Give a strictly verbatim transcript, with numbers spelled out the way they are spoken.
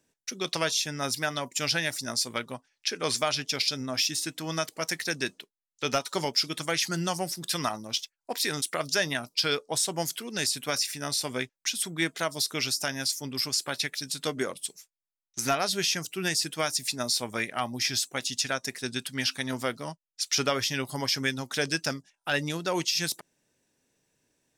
przygotować się na zmianę obciążenia finansowego czy rozważyć oszczędności z tytułu nadpłaty kredytu. Dodatkowo przygotowaliśmy nową funkcjonalność, opcję sprawdzenia, czy osobom w trudnej sytuacji finansowej przysługuje prawo skorzystania z funduszu wsparcia kredytobiorców. Znalazłeś się w trudnej sytuacji finansowej, a musisz spłacić raty kredytu mieszkaniowego, sprzedałeś nieruchomość objętą kredytem, ale nie udało Ci się spłacić